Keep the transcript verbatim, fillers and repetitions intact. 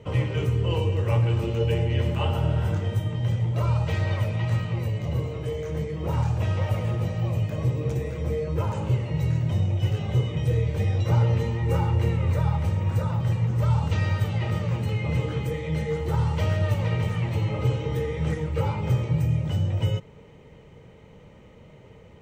Beautiful, rockin' little baby of mine.